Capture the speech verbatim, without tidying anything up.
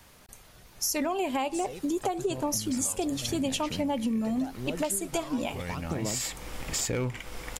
Selon les règles, l'Italie est ensuite disqualifiée des championnats du monde et placée dernière.